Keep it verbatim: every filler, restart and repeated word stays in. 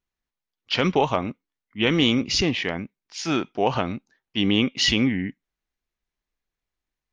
陈伯衡，原名宪玄，字伯衡，笔名行瑜。